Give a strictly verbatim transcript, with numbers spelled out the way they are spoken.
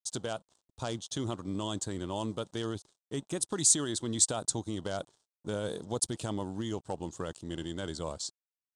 just about page two hundred nineteen and on, but there is, it gets pretty serious when you start talking about the, what's become a real problem for our community, and that is ice.